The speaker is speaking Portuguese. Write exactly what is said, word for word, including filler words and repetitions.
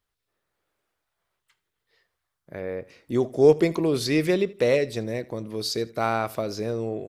E o corpo, inclusive, ele pede, né? Quando você está fazendo